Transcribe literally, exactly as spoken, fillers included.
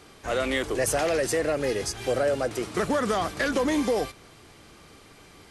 Adán Nieto. Les habla Lecey Ramírez por Radio Martí. Recuerda, el domingo